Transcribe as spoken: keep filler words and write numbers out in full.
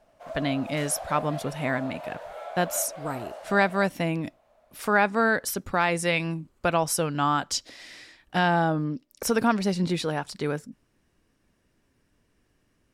happening is problems with hair and makeup. That's right. Forever a thing, forever surprising, but also not. Um, so the conversations usually have to do with